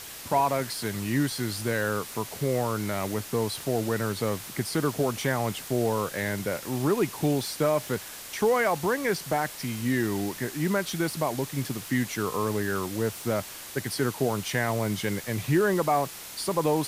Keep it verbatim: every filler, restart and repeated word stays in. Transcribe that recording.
products and uses there for corn uh, with those four winners of Consider Corn Challenge four, and uh, really cool stuff. Uh, Troy, I'll bring this back to you. You mentioned this about looking to the future earlier with uh, the Consider Corn Challenge and, and hearing about some of those